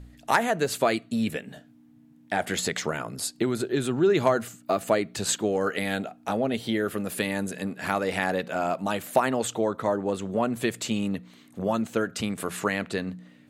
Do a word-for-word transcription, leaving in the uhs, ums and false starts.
I had this fight even after six rounds. It was it was a really hard uh, fight to score, and I want to hear from the fans and how they had it. Uh, my final scorecard was one fifteen, one thirteen for Frampton.